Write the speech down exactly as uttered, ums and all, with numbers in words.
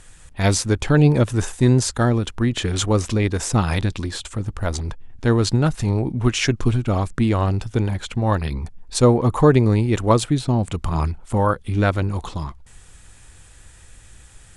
As the turning of the thin scarlet breeches was laid aside, at least for the present, there was nothing which should put it off beyond the next morning, so accordingly it was resolved upon for eleven o'clock.